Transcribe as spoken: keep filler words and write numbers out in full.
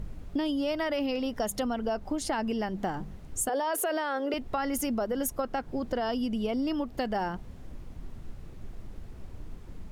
ನಾ ಏನಾರೇ ಹೇಳಿ ಕಸ್ಟಮರ್ಗ ಖುಷ್ ಆಗಿಲ್ಲ ಅಂತ ಸಲ ಸಲ ಅಂಗಡಿದ ಪಾಲಿಸಿ ಬದಲಿಸ್ಕೊತಾ ಕೂತ್ರ ಇದು ಎಲ್ಲಿ ಮುಟ್ತದ?